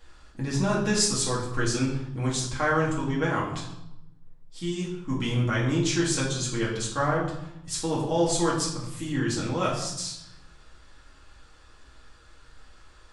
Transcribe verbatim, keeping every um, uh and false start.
And is not this the sort of prison in which the tyrant will be bound? He who, being by nature such as we have described, is full of all sorts of fears and lusts,